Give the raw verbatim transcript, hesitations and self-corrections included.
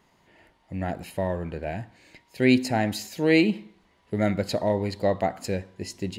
and write the four under there. three times three, remember to always go back to this digit